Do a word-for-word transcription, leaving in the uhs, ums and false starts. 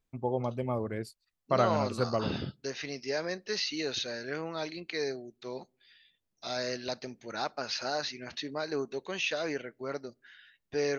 un poco más de madurez para No, ganarse el no, balón. definitivamente sí, o sea, él es un alguien que debutó ah, en la temporada pasada, si no estoy mal, debutó con Xavi, recuerdo.